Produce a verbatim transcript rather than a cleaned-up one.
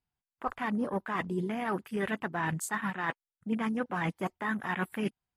พวกท่านมีโอกาสดีแล้วที่รัฐบาลสหรัฐมีนโยบายจัดตั้งอาราเฟด